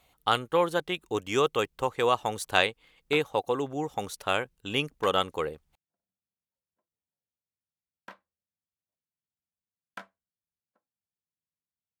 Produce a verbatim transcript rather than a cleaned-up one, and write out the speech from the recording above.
আন্তৰ্জাতিক অডিঅ’ তথ্য সেৱা সংস্থাই এই সকলোবোৰ সংস্থাৰ লিংক প্ৰদান কৰে।